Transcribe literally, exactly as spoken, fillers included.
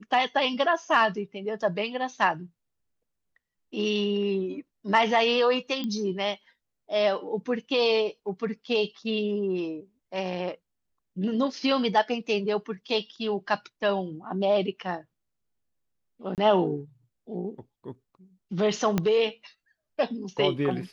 tá, tá engraçado, entendeu? Tá bem engraçado. E, mas aí eu entendi, né? É, o porquê, o porquê que é, no no filme dá para entender o porquê que o Capitão América, né? O, o O- o- versão B, eu não Qual sei como deles?